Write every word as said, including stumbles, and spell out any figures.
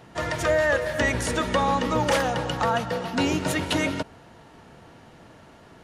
Fixed upon the web, I need to kick